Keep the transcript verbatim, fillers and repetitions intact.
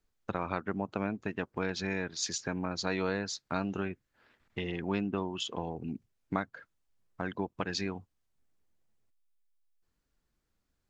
trabajar remotamente, ya puede ser sistemas iOS, Android, eh, Windows o Mac, algo parecido.